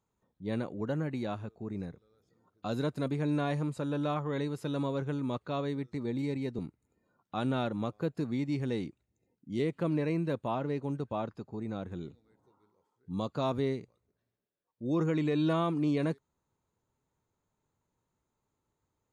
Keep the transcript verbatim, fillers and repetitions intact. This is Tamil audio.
என உடனடியாக கூறினர். ஹஜ்ரத் நபிகள் நாயகம் ஸல்லல்லாஹு அலைஹி வஸல்லம் அவர்கள் மக்காவை விட்டு வெளியேறியதும் அன்னார் மக்கத்து வீதிகளை ஏக்கம் நிறைந்த பார்வை கொண்டு பார்த்து கூறினார்கள், மக்காவே, ஊர்களிலெல்லாம் நீ எனக்கு